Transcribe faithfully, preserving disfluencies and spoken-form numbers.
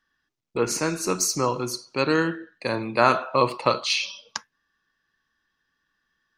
The sense of smell is better than that of touch.